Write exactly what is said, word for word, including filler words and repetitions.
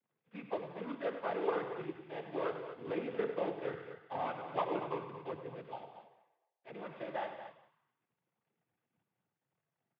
People lose their priorities and were laser focused on what was most important in the call. Anyone say that?